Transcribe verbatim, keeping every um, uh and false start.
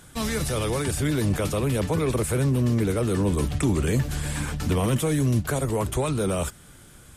Abierta la Guardia Civil en Cataluña por el referéndum ilegal del uno de octubre. De momento hay un cargo actual de la